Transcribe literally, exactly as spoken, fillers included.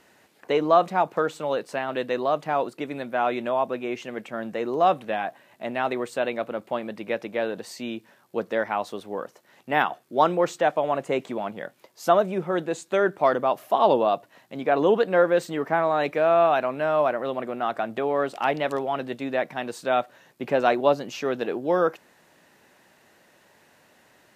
They loved how personal it sounded. They loved how it was giving them value, no obligation in return. They loved that, and now they were setting up an appointment to get together to see what their house was worth. Now, one more step I want to take you on here. Some of you heard this third part about follow-up, and you got a little bit nervous, and you were kind of like, oh, I don't know, I don't really want to go knock on doors. I never wanted to do that kind of stuff because I wasn't sure that it worked.